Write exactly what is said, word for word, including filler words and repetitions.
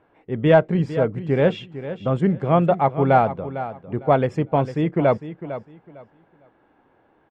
et Béatrice Guterres dans une grande accolade, de quoi laisser penser que la